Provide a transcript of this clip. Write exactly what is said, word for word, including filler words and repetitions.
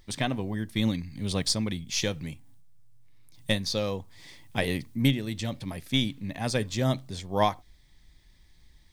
It was kind of a weird feeling. It was like somebody shoved me. And so I immediately jumped to my feet. And as I jumped, this rock